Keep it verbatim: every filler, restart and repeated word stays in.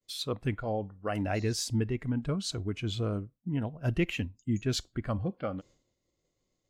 something called rhinitis medicamentosa, which is a, you know, addiction. You just become hooked on it.